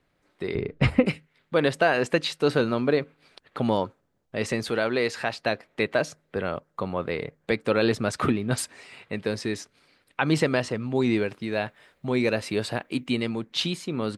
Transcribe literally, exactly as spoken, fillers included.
Este, bueno, está, está chistoso el nombre, como eh, censurable es hashtag tetas, pero como de pectorales masculinos. Entonces, a mí se me hace muy divertida, muy graciosa y tiene muchísimos